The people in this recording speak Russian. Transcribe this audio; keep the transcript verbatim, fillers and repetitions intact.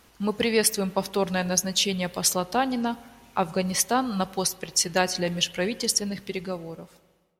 Мы приветствуем повторное назначение посла Танина Афганистан на пост председателя межправительственных переговоров.